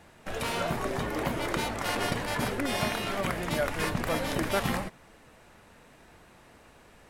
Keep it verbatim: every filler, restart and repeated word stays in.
Il y a un festival de spectacle, hein.